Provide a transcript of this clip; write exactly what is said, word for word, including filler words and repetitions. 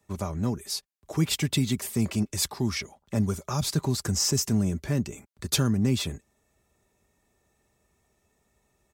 without notice. Quick strategic thinking is crucial, and with obstacles consistently impending, determination